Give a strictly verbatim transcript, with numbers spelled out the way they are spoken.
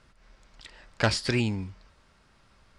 Castrini